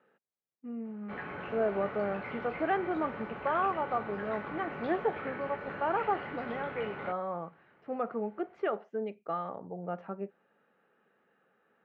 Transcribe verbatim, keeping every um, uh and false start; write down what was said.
음. 네 맞아요. 진짜 트렌드만 계속 따라가다 보면 그냥 계속 그렇게 따라가기만 해야 되니까 정말 그건 끝이 없으니까 뭔가 자기